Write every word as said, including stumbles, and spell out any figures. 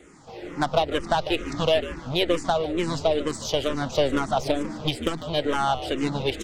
naprawdę w takich, które nie, dostały, nie zostały dostrzeżone przez nas, a są istotne dla przebiegu wyścigu.